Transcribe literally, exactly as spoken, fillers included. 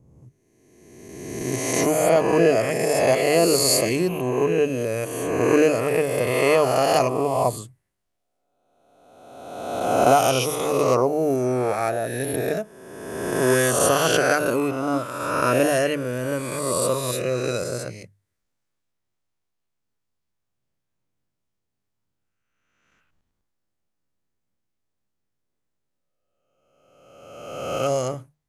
كل العيال في الصعيد وكل ال كل الأماكن التاريخية وكمان على كل محافظة. لأ أنا شوفت حد جربه على النت وكده وبصراحة اتشجعت اوي إن أنا أعملها يعني بما إن أنا بحب الآثار المصرية وكده أساسا يعني.